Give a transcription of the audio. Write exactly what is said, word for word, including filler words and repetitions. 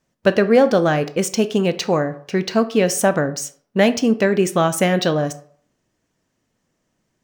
But the real delight is taking a tour through Tokyo's suburbs, nineteen thirties Los Angeles.